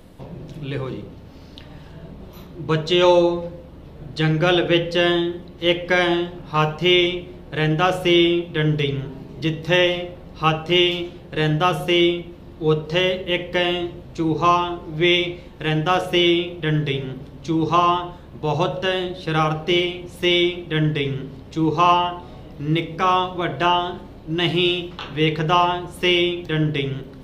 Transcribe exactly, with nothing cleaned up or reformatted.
लिखो जी, बच्चिओ जंगल विच एक हाथी रहिंदा सी डंडी, जिथे हाथी रहिंदा सी उत्थे एक चूहा भी रहिंदा सी डंडी। चूहा बहुत शरारती सी डंडी। चूहा निक्का वड्डा नहीं वेखदा सी डंडी।